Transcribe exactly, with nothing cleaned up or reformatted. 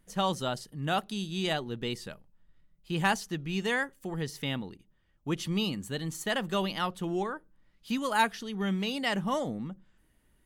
tells us, Naki yeh lebeso. He has to be there for his family, which means that instead of going out to war, he will actually remain at home